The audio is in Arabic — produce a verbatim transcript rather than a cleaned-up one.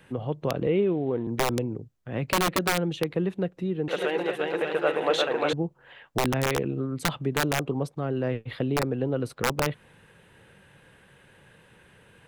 نحطه عليه ونبيع منه، يعني كده كده انا مش هيكلفنا كتير، انت فاهمني، فاهمني كده القماش هنجيبه، واللي هي صاحبي ده اللي عنده المصنع اللي هيخليه يعمل لنا السكراب